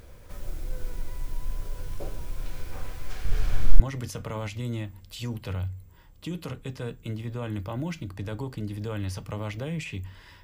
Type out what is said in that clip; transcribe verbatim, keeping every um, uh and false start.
Может быть сопровождение тьютера. Тьютер — это индивидуальный помощник, педагог индивидуальный сопровождающий,